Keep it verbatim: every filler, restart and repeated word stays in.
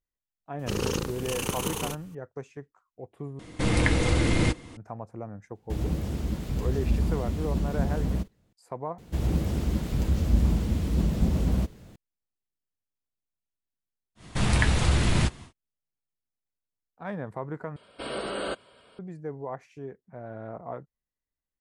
Aynen böyle fabrikanın yaklaşık otuz tam hatırlamıyorum, şok oldum. Öyle işçisi vardı ve onlara her gün sabah aynen fabrikanın biz de bu aşçı e,